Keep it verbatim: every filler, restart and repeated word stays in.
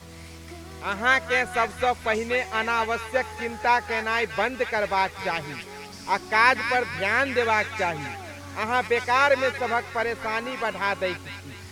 अहाँके सबसँ पहिने अनावश्यक चिंता केनाइ बंद करबाक चाही आ काज पर ध्यान देबाक चाही। अहाँ बेकार में सबक परेशानी बढ़ा दैत छी।